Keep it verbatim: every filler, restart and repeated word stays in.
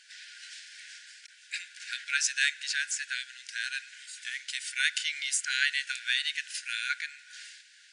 Herr Präsident, geschätzte Damen und Herren, ich denke, Fracking ist eine der wenigen Fragen,